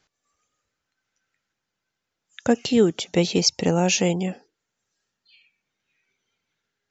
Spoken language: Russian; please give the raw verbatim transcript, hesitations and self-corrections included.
какие у тебя есть приложения